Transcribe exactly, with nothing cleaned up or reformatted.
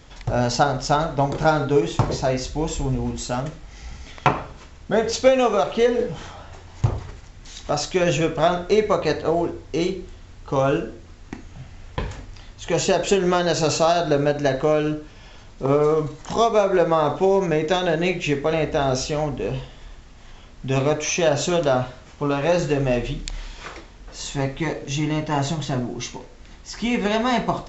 euh, centre-centre. Donc trente-deux, ça fait seize pouces au niveau du centre. Mais un petit peu un overkill. Parce que je vais prendre et pocket hole et colle. Est-ce que c'est absolument nécessaire de mettre de la colle? Euh, probablement pas, mais étant donné que j'ai pas l'intention de, de retoucher à ça dans, pour le reste de ma vie, ça fait que j'ai l'intention que ça ne bouge pas. Ce qui est vraiment important